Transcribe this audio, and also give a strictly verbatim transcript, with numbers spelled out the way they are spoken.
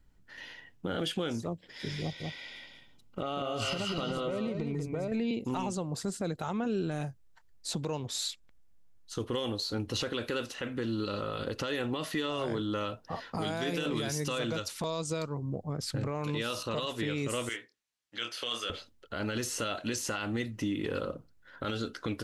ما مش مهم. بالظبط بالظبط آه. آه بس انا بالنسبه لي انا بالنسبه لي مم. اعظم مسلسل اتعمل آه، سوبرانوس. سوبرانوس، انت شكلك كده بتحب الايطاليان مافيا آه، وال آه، والفيدل ايوه يعني ذا والستايل جاد ده. فازر، انت يا سوبرانوس، خرابي يا سكارفيس. خرابي. جود فازر. انا لسه لسه عمدي آه، انا كنت